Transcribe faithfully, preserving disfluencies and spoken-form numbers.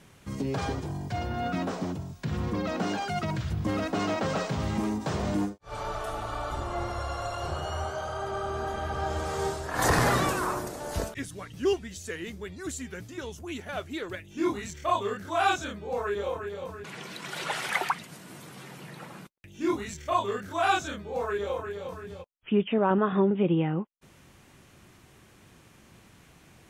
Is what you'll be saying when you see the deals we have here at Huey's Colored Glass Emporium. Huey's Colored Glass Emporium. Futurama home video.